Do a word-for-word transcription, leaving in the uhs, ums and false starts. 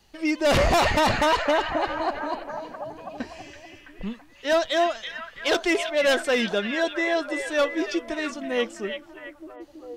Vida. eu, eu, eu tenho esperança ainda. Meu Deus do céu, vinte e três o Nexo.